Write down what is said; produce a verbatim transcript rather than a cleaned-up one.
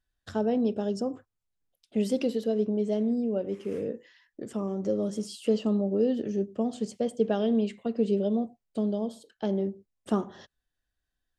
travail, mais par exemple, je sais que ce soit avec mes amis ou avec, euh, enfin, dans dans ces situations amoureuses, je pense, je sais pas si c'était pareil, mais je crois que j'ai vraiment tendance à ne, enfin,